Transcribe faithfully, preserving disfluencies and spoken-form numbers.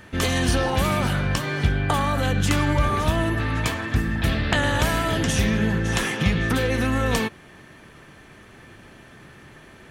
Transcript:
Is all, all that you want, and you, you play the role.